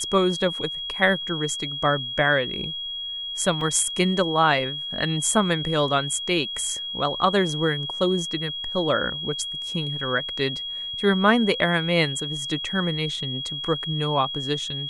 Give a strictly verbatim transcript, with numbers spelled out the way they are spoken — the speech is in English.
disposed of with characteristic barbarity. Some were skinned alive, and some impaled on stakes, while others were enclosed in a pillar which the king had erected to remind the Aramaeans of his determination to brook no opposition.